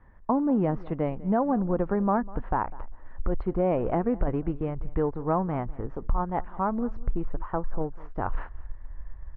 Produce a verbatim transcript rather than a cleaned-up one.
Only yesterday no one would have remarked the fact, but today everybody began to build romances upon that harmless piece of household stuff.